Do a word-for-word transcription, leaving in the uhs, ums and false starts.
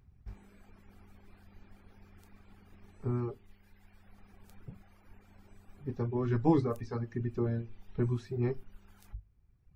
Uh, by tam bolo, že bol zapísaný, keby to je pre busy, nie?